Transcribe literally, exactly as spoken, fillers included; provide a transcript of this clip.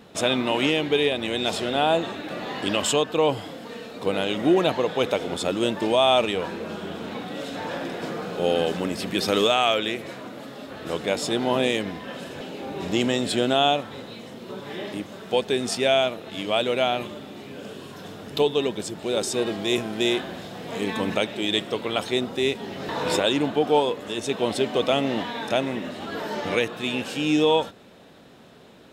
Sale en noviembre a nivel nacional y nosotros con algunas propuestas como Salud en tu Barrio o Municipio Saludable, lo que hacemos es dimensionar y potenciar y valorar todo lo que se puede hacer desde el contacto directo con la gente, salir un poco de ese concepto tan, tan restringido